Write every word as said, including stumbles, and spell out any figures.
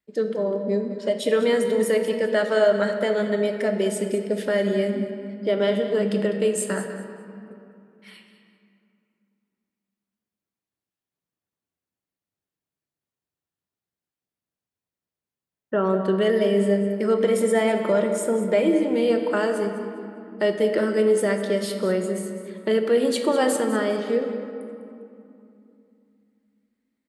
Muito bom, viu? Já tirou minhas dúvidas aqui que eu tava martelando na minha cabeça o que que eu faria. Já me ajudou aqui para pensar. Pronto, beleza. Eu vou precisar ir agora, que são dez e meia quase. Aí eu tenho que organizar aqui as coisas. Mas depois a gente conversa mais, viu?